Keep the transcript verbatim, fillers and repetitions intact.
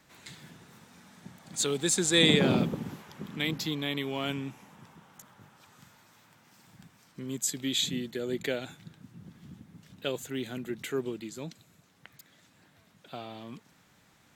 So this is a uh, nineteen ninety-one Mitsubishi Delica L three hundred turbo diesel. Um,